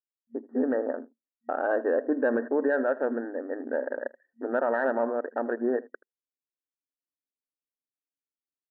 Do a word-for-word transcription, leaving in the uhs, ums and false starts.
بالسينما يعني. اكيد ده مشهور يعني اكثر من من من نار على العالم عمرو دياب.